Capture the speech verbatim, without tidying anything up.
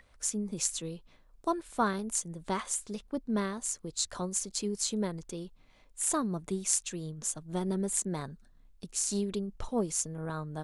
In history, one finds in the vast liquid mass which constitutes humanity some of these streams of venomous men, exuding poison around them.